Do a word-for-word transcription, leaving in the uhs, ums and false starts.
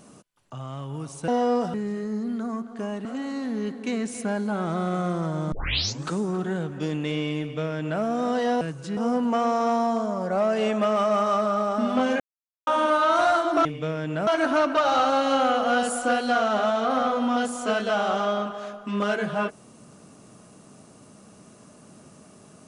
आओ सनो कर के सलाम को रब ने बनाया हमारा इमाम बना मरहबा अस्सलाम अस्सलाम मरहबा।